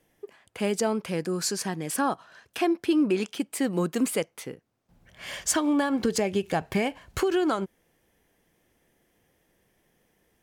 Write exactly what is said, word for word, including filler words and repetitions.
대전 대도수산에서 캠핑 밀키트 모듬 세트, 성남 도자기 카페 푸른 언